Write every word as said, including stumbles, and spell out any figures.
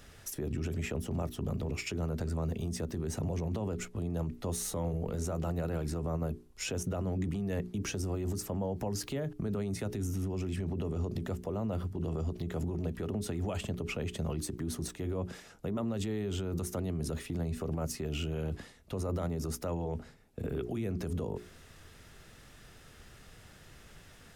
Stwierdził, że w miesiącu marcu będą rozstrzygane tak zwane inicjatywy samorządowe. Przypominam, to są zadania realizowane przez daną gminę i przez województwo małopolskie. My do inicjatyw złożyliśmy budowę chodnika w Polanach, budowę chodnika w Górnej Piorunce i właśnie to przejście na ulicy Piłsudskiego. No i mam nadzieję, że dostaniemy za chwilę informację, że to zadanie zostało ujęte w do